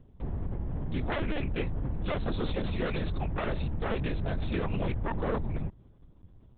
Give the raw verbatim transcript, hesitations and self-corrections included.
Igualmente, las asociaciones con parasitoides han sido muy poco documentadas.